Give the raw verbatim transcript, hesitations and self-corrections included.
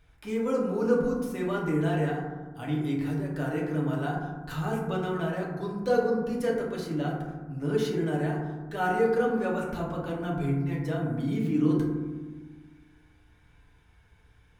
केवळ मूलभूत सेवा देणाऱ्या आणि एखाद्या कार्यक्रमाला खास बनवणाऱ्या गुंतागुंतीच्या तपशिलात न शिरणाऱ्या कार्यक्रम व्यवस्थापकांना भेटण्याच्या मी विरोध